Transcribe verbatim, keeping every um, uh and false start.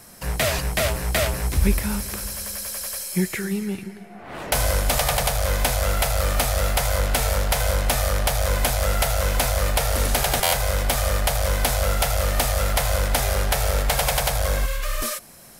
Wake up. You're dreaming.